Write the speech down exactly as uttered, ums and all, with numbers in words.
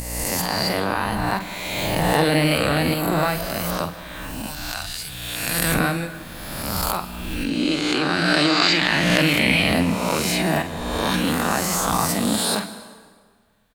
selvää, että tällainen ei ole niin kuin vaihtoehto. Mä miettii jopa sitä, että miten heidän olisi minkälaisessa asennossa.